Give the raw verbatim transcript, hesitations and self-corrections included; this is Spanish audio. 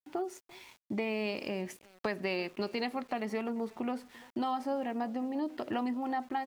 de, pues de no tiene fortalecidos los músculos, no vas a durar más de un minuto. Lo mismo una plancha.